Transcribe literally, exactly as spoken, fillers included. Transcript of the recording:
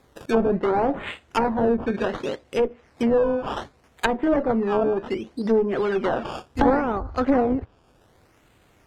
overall, I highly suggest it. It's, you know, I feel like I'm royalty doing it when I go. Wow, okay.